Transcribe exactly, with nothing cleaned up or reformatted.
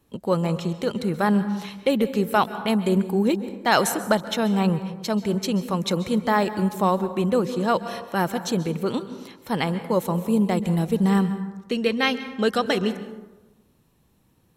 của ngành khí tượng thủy văn. Đây được kỳ vọng đem đến cú hích, tạo sức bật cho ngành trong tiến trình phòng chống thiên tai, ứng phó với biến đổi khí hậu và phát triển bền vững. Phản ánh của phóng viên Đài Tiếng nói Việt Nam. Tính đến nay mới có bảy mươi